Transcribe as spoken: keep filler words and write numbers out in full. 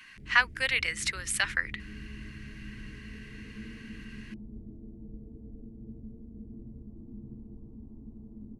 how good it is to have suffered.